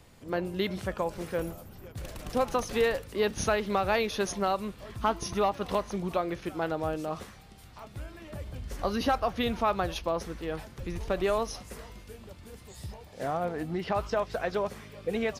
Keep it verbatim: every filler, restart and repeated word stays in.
mein Leben verkaufen können. Trotz, dass wir jetzt, sag ich mal, reingeschissen haben, hat sich die Waffe trotzdem gut angefühlt, meiner Meinung nach. Also ich hatte auf jeden Fall meinen Spaß mit ihr. Wie sieht's bei dir aus? Ja, mich hat's ja auf, also wenn ich jetzt